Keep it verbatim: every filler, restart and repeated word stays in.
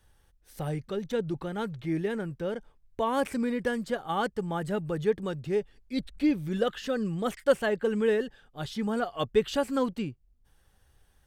सायकलच्या दुकानात गेल्यानंतर पाच मिनिटांच्या आत माझ्या बजेटमध्ये इतकी विलक्षण मस्त सायकल मिळेल अशी मला अपेक्षाच नव्हती.